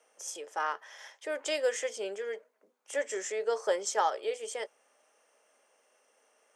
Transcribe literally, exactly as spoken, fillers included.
启发，就是这个事情，就是这只是一个很小，也许现